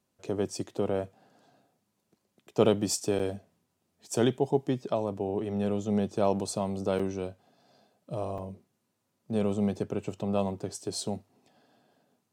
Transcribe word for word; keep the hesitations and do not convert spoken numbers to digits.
Také veci, ktoré, ktoré by ste chceli pochopiť, alebo im nerozumiete, alebo sa vám zdajú, že uh, nerozumiete, prečo v tom danom texte sú.